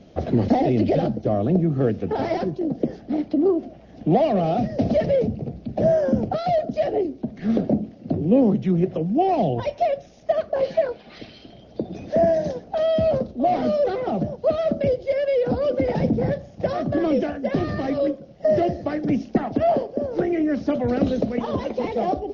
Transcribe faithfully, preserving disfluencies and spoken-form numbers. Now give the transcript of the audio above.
Come on, stay in bed, darling. You heard the doctor. I have to. I have to move. Laura! Jimmy! Oh, Jimmy! Lord, you hit the wall. I can't stop myself. Oh, Laura, stop! Hold me, Jimmy! Hold me! I can't stop Come myself! Come on, darling. Don't bite me. Don't bite me. Stop. Bringing yourself around this way. Oh, I can't help it.